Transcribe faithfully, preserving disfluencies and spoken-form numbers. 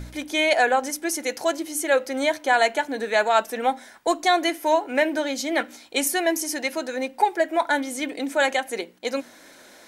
Expliqué, euh, leur dix plus était trop difficile à obtenir car la carte ne devait avoir absolument aucun défaut, même d'origine, et ce même si ce défaut devenait complètement invisible une fois la carte scellée. Et donc